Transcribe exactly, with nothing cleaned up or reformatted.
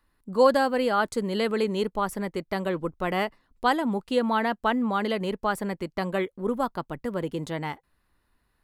கோதாவரி ஆற்று நிலவெளி நீர்ப்பாசனத் திட்டங்கள் உட்பட பல முக்கியமான பன்மாநில நீர்ப்பாசனத் திட்டங்கள் உருவாக்கப்பட்டு வருகின்றன.